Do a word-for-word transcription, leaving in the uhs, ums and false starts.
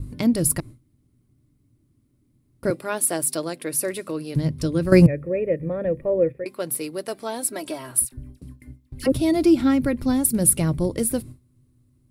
endoscope microprocessed electrosurgical unit delivering a graded monopolar frequency with a plasma gas. The Kennedy Hybrid Plasma Scalpel is the